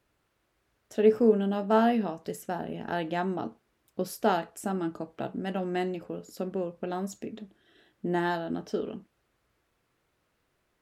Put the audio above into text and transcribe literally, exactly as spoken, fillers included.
Traditionen av varghat i Sverige är gammal och starkt sammankopplad med de människor som bor på landsbygden, nära naturen.